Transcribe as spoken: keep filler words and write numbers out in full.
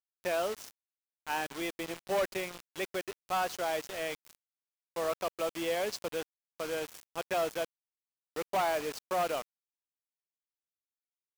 hotels, and we've been importing liquid pasteurized egg for a couple of years for the for the hotels that require this product.